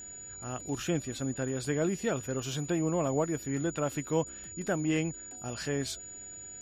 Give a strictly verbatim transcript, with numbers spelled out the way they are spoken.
a Urxencias Sanitarias de Galicia, al cero sesenta y uno, a la Guardia Civil de Tráfico y también al G E S